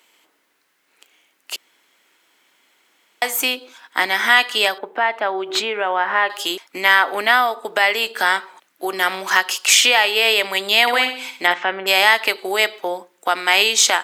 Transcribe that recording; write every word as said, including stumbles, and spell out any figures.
Mfanyakazi ana haki ya kupata ujira wa haki na unaokubalika, unamhakikishia yeye mwenyewe na familia yake kuwepo kwa maisha